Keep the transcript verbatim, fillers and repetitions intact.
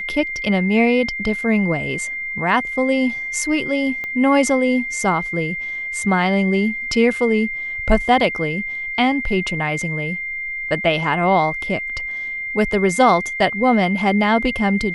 kicked in a myriad differing ways, wrathfully, sweetly, noisily, softly, smilingly, tearfully, pathetically, and patronizingly. But they had all kicked, with the result that woman had now become to